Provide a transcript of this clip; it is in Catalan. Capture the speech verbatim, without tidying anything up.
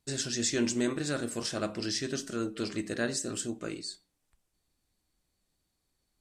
les associacions membres a reforçar la posició dels traductors literaris del seu país.